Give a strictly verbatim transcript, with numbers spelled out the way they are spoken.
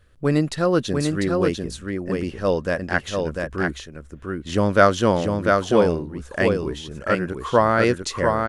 When intelligence, when intelligence reawakened and beheld that, and action, beheld of that action of the brute, Jean Valjean, Jean Valjean recoiled with anguish and uttered a cry of terror.